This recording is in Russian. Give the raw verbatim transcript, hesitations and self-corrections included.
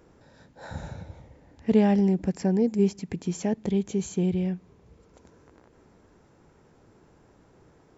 реальные пацаны двести пятьдесят третья серия